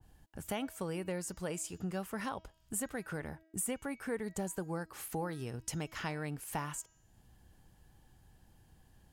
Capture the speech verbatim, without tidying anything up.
Thankfully, there's a place you can go for help. ZipRecruiter. ZipRecruiter does the work for you to make hiring fast